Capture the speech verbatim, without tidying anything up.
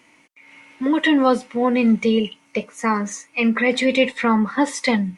Morton was born in Dale, Texas, and graduated from Houston.